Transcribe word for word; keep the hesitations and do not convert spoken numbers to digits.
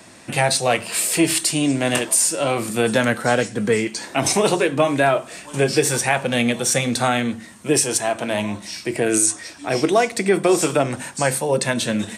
Catch like fifteen minutes of the Democratic debate. I'm a little bit bummed out that this is happening at the same time this is happening, because I would like to give both of them my full attention.